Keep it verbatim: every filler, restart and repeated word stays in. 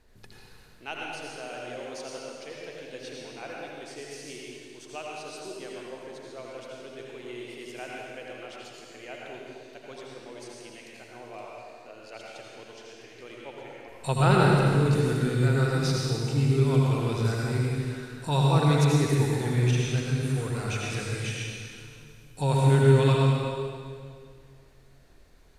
Nadam se da je ovo sada početak i da ćemo u narednih meseci u skladu sa studijama Pokrajinskog zavoda za zaštitu prirode koji je izradio i predao našem sekretarijatu također promovisati neka nova zaštićena područja na teritoriji pokrajine. A Bánát völgyemedőben az eszakon kívül alkalmazzák még a harminckét fok hőmérsékletű forrásvizet is. A fürdő alatt